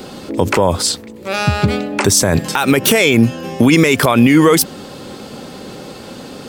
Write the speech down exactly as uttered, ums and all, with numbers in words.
of Boss. The scent. At McCain, we make our new roast